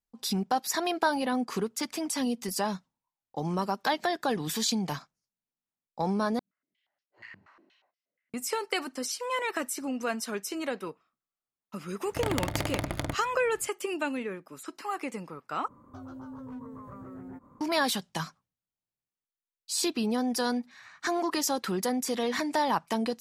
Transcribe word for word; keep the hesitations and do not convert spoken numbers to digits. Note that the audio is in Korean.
김밥 삼 인방이랑 그룹 채팅창이 뜨자 엄마가 깔깔깔 웃으신다. 엄마는 유치원 때부터 십 년을 같이 공부한 절친이라도 외국인은 어떻게 한글로 채팅방을 열고 소통하게 된 걸까? 궁금해하셨다. 십이 년 전 한국에서 돌잔치를 한 달 앞당겼